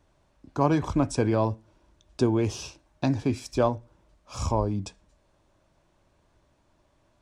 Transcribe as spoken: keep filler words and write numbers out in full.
goruwchnaturiol, dywyll, enghreifftiol, choed.